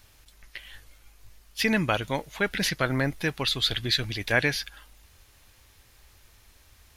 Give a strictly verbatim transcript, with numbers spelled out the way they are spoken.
Sin embargo, fue principalmente por sus servicios militares